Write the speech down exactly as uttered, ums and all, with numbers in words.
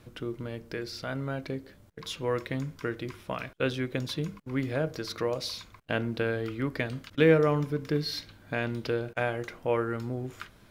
to make this cinematic. It's working pretty fine. As you can see, we have this cross, and uh, you can play around with this and uh, add or remove